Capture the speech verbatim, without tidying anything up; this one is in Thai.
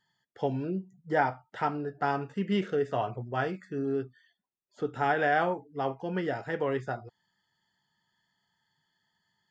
ผมอยากทำในตามที่พี่เคยสอนผมไว้คือสุดท้ายแล้วเราก็ไม่อยากให้บริษัท